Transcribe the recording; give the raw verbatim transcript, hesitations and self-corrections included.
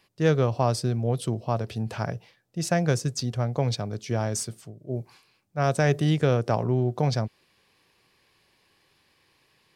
第二个的话是模组化的平台，第三个是集团共享的 G I S 服务。那在第一个导入共享